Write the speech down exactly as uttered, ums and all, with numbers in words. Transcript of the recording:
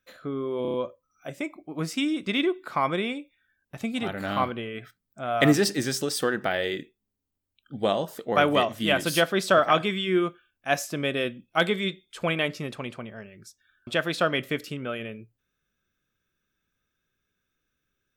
who I think was he? Did he do comedy? I think he did comedy. Uh, and is this is this list sorted by wealth or by wealth? Views? Yeah. So Jeffree Star, okay. I'll give you estimated. I'll give you twenty nineteen to twenty twenty earnings. Jeffree Star made fifteen million in